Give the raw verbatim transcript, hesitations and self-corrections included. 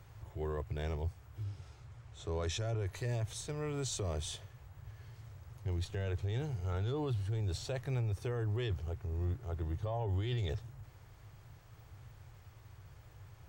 quarter up an animal. So I shot a calf similar to this size. And we started cleaning, and I knew it was between the second and the third rib. I can, I could recall reading it.